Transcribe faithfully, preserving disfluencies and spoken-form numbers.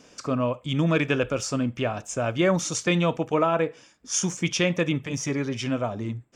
i numeri delle persone in piazza, vi è un sostegno popolare sufficiente ad impensierire i generali?